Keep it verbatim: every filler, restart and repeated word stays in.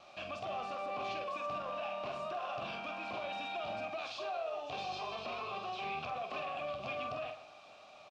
My stars are some ships is still lackluster, but this verse is known to rock shows. All around the street, out of there, where you at?